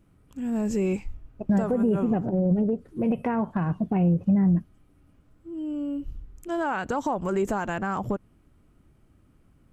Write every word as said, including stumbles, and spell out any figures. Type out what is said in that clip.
นั่นแหละสิแต่แต่ก็ดีมันแบบที่แบบเออไม่ได้ไม่ได้ก้าวขาเข้าไปที่นั่นอ่ะอืมนั่นแหละเจ้าของบริษัทอะนะคน